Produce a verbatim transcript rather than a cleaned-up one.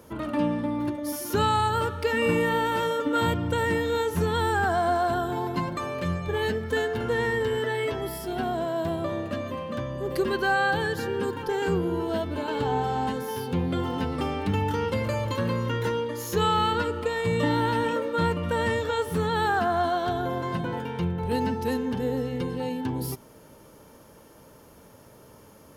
Só quem ama tem razão para entender a emoção que me dás no teu abraço. Só quem ama tem razão para entender a emoção.